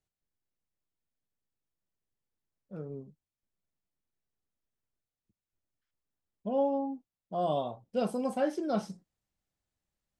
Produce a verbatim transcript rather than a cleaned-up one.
うん。おー、ああ、じゃあその最新のは知っ